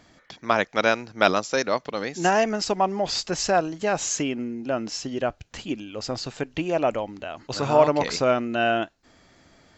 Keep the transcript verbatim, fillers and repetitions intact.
marknaden mellan sig då på något vis? Nej, men som man måste sälja sin lönnsirap till och sen så fördelar de det. Och så Aha, har de okay. också en